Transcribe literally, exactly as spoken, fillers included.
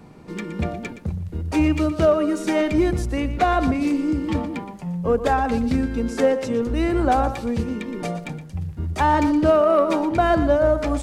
Even though you said you'd stick by me, oh darling, you can set your little heart free. I know my love was